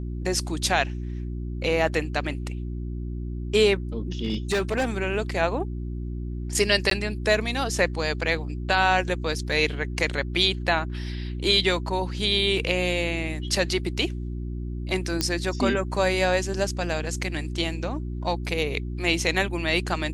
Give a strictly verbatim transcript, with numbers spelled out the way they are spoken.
de escuchar eh, atentamente. Y Ok. yo, por ejemplo, lo que hago, si no entendí un término, se puede preguntar, le puedes pedir re- que repita. Y yo cogí eh, ChatGPT, entonces yo Sí. coloco ahí a veces las palabras que no entiendo o que me dicen algún medicamento